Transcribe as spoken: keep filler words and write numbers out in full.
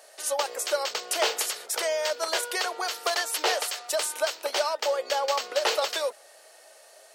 So I can start the text. Scandalous, get a whip for this miss. Just left the yard boy, now I'm blessed. I feel